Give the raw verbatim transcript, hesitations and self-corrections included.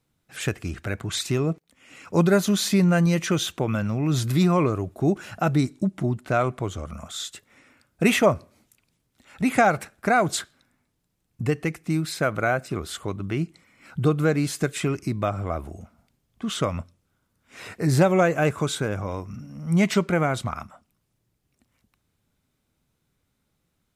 Všetkých prepustil, odrazu si na niečo spomenul, zdvihol ruku, aby upútal pozornosť. Rišo! Richard! Krauc! Detektív sa vrátil z chodby, do dverí strčil iba hlavu. Tu som. Zavolaj aj Joseho. Niečo pre vás mám.